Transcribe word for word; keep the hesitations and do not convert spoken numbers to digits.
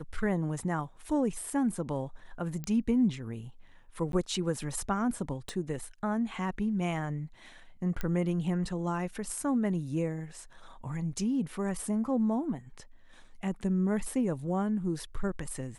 Prynne was now fully sensible of the deep injury for which she was responsible to this unhappy man in permitting him to lie for so many years, or indeed for a single moment, at the mercy of one whose purposes